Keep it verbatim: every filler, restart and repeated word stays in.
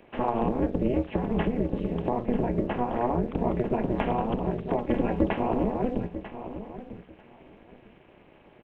hard, bitch, trying to get it. Talk it like it's hard, talk it like it's hard, talk it like it's hard, like it's hard.